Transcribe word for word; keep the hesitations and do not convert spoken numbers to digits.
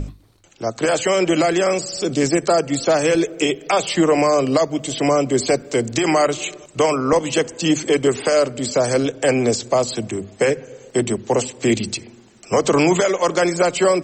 La création de l'Alliance des États du Sahel est assurément l'aboutissement de cette démarche dont l'objectif est de faire du Sahel un espace de paix et de prospérité. Notre nouvelle organisation